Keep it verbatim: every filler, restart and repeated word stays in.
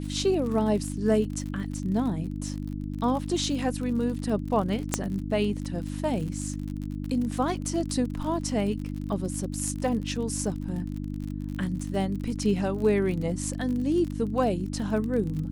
If she arrives late at night, after she has removed her bonnet and bathed her face, invite her to partake of a substantial supper, and then pity her weariness and lead the way to her room.